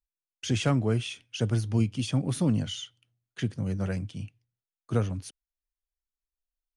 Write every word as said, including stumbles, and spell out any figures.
— Przysiągłeś, że bez bójki się usuniesz! — krzyknął jednoręki, grożąc.